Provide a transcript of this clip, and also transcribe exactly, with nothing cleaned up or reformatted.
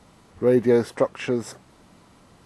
radio structures